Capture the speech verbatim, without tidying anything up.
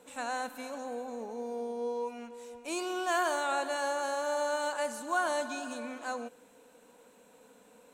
حافظون إلا على أزواجهم أو